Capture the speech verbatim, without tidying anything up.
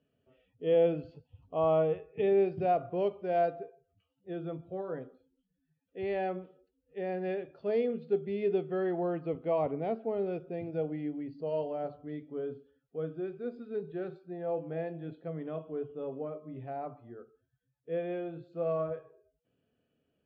is uh, it is that book that is important. And and it claims to be the very words of God. And that's one of the things that we, we saw last week was, was that this isn't just, you know, men just coming up with uh, what we have here. It is, uh,